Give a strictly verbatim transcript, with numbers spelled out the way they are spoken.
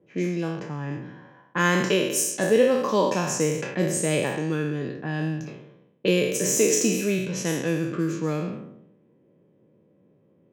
really long time. And it's a bit of a cult classic, I'd say, at the moment. Um, it's a sixty-three percent overproof rum.